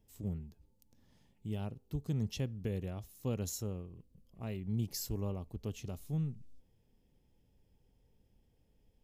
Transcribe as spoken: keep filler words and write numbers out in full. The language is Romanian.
fund. Iar tu când începi berea, fără să ai mixul ăla cu tot și la fund,